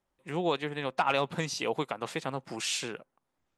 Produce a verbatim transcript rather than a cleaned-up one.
如果就是那种大量喷血，我会感到非常的不适。